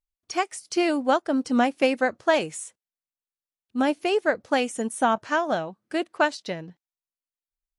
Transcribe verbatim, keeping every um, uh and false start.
Text two. Welcome to my favorite place. My favorite place in Sao Paulo, good question.